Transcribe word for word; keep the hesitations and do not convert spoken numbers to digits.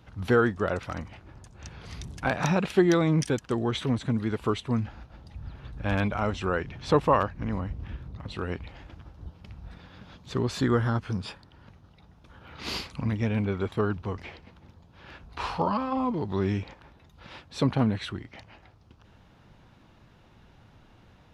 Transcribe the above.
very gratifying. I, I had a feeling that the worst one was going to be the first one, and I was right. So far, anyway, I was right. So we'll see what happens when I get into the third book. Probably sometime next week.